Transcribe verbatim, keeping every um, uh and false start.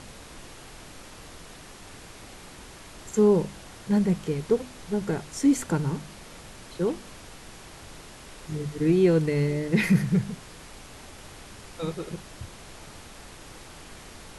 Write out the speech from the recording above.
そう、なんだっけ、ど、なんか、スイスかなでしょ。ずるいよね。